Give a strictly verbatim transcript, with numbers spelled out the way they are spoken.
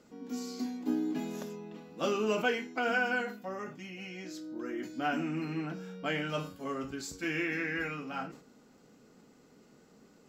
The love I bear for these brave men, my love for this dear land.